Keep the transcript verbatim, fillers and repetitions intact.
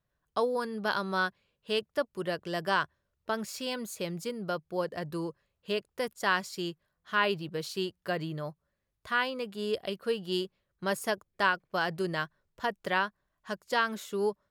ꯑꯑꯣꯟꯕ ꯑꯃ ꯍꯦꯛꯇ ꯄꯨꯔꯛꯂꯒ ꯄꯪꯁꯦꯝ ꯁꯦꯝꯖꯤꯟꯕ ꯄꯣꯠ ꯑꯗꯨ ꯍꯦꯛꯇ ꯆꯥꯁꯤ ꯍꯥꯏꯔꯤꯕꯁꯤ ꯀꯔꯤꯅꯣ? ꯊꯥꯏꯅꯒꯤ ꯑꯩꯈꯣꯏꯒꯤ ꯃꯁꯛ ꯇꯥꯛꯄ ꯑꯗꯨꯅ ꯐꯠꯇ꯭ꯔꯥ? ꯍꯛꯆꯥꯡꯁꯨ